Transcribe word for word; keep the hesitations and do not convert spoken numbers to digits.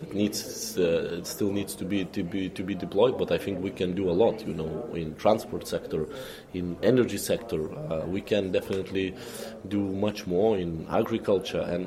It needs, uh, it still needs to be to be to be deployed, but I think we can do a lot. You know, in transport sector, in energy sector, uh, we can definitely do much more in agriculture, and